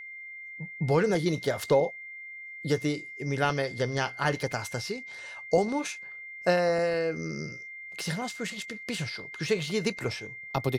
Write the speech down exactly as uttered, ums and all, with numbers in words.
μπορεί να γίνει και αυτό, γιατί μιλάμε για μια άλλη κατάσταση, όμως ε, ξεχνάς ποιους έχεις πίσω σου, ποιους έχεις δίπλο σου. Από τη